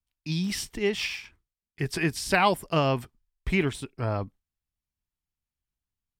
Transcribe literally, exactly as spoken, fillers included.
east-ish. It's it's south of Peters, uh,